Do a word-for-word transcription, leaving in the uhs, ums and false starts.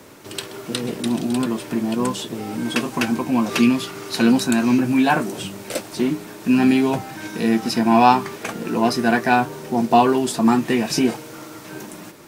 eh, uno de los primeros, eh, nosotros por ejemplo como latinos solemos tener nombres muy largos, ¿sí? Tengo un amigo eh, que se llamaba, eh, lo voy a citar acá, Juan Pablo Bustamante García.